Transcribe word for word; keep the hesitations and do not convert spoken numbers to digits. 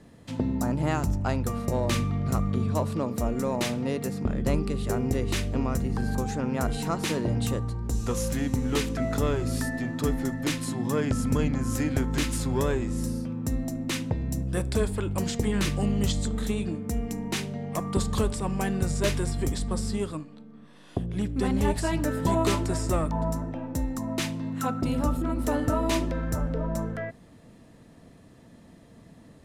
Mein Herz eingefroren, hab die Hoffnung verloren. Jedes Mal denk ich an dich, immer dieses Social, ja ich hasse den Shit. Das Leben läuft im Kreis, dem Teufel wird zu heiß, meine Seele wird zu heiß. Der Teufel am Spielen, um mich zu kriegen. Hab das Kreuz an meine Seite, es wird nichts passieren. Lieb den Nächsten, wie Gott es sagt. Hab die Hoffnung verloren.